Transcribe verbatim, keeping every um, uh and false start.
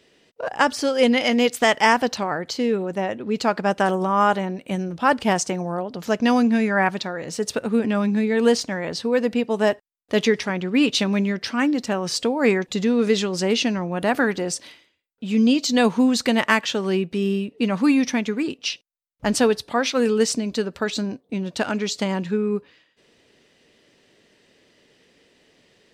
Absolutely. And, and it's that avatar too, that we talk about that a lot in, in the podcasting world of like knowing who your avatar is. It's who, knowing who your listener is. Who are the people that, that you're trying to reach? And when you're trying to tell a story or to do a visualization or whatever it is, you need to know who's going to actually be, you know, who you're trying to reach. And so it's partially listening to the person, you know, to understand who